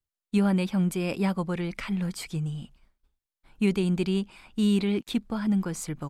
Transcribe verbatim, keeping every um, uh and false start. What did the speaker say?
요한의 형제 야고보를 칼로 죽이니 유대인들이 이 일을 기뻐하는 것을 보고